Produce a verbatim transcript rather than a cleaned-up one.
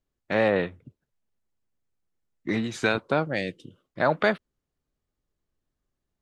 É, exatamente. É um perfil.